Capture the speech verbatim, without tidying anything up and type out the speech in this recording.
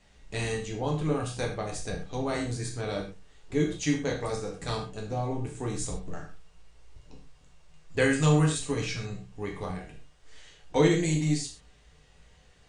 and you want to learn step by step how I use this method, go to tupackclass dot com and download the free software. There is no registration required. All you need is